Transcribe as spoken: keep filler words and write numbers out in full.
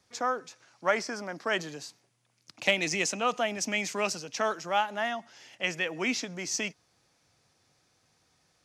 Church, racism and prejudice can't exist. Another thing this means for us as a church right now is that we should be seeking